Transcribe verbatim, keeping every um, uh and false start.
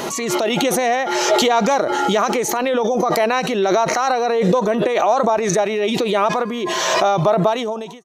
इस तरीके से है कि अगर यहाँ के स्थानीय लोगों का कहना है कि लगातार अगर एक दो घंटे और बारिश जारी रही तो यहाँ पर भी बर्फबारी होने की